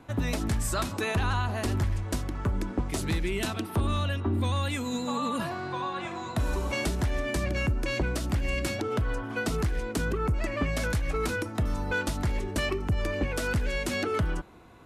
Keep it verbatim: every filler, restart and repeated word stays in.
सब तेरा है, 'cause baby I've been falling for you.